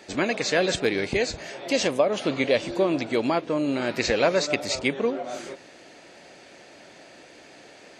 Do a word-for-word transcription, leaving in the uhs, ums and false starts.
Και σε άλλες περιοχές και σε βάρος των κυριαρχικών δικαιωμάτων της Ελλάδας και της Κύπρου.